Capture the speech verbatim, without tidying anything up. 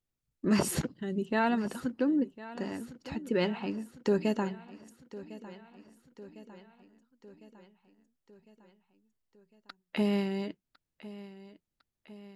بس يعني كده على ما تاخد لون بت... بتحطي بقى الحاجة توكات عين. آه